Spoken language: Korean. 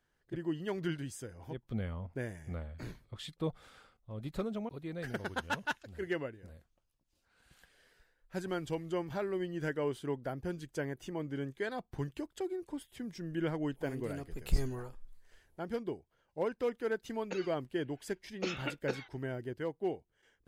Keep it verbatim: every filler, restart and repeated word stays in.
그리고 인형들도 있어요. 예쁘네요. 네. 네. 역시 또 어, 니터는 정말 어디에나 있는 거군요. 네. 그러게 말이에요. 네. 하지만 점점 할로윈이 다가올수록 남편 직장의 팀원들은 꽤나 본격적인 코스튬 준비를 하고 있다는 걸 알게 됐습니다. 남편도 얼떨결에 팀원들과 함께 녹색 추리닝 바지까지 구매하게 되었고